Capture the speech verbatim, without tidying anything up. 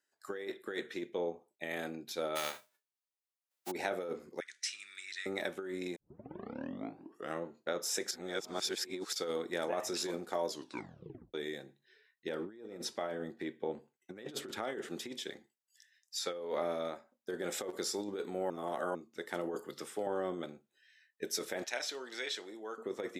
great, great people. And uh, we have a like a team meeting every uh, about six minutes, Master Ski. So yeah, lots of Zoom calls with them, and yeah, really inspiring people. And they just retired from teaching, so uh, they're going to focus a little bit more on the kind of work with the forum. And it's a fantastic organization. We work with like the